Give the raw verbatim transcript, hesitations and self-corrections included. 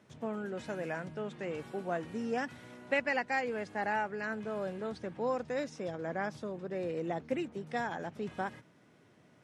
Con los adelantos de Cuba al Día. Pepe Lacayo estará hablando en los deportes, se hablará sobre la crítica a la FIFA